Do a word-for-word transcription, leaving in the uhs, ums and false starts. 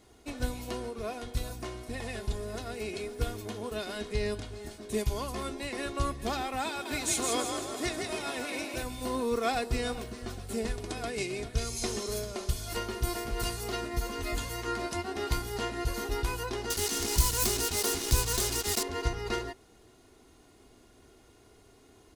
Temoneno paradiso Tenaida muradem Tenaida murad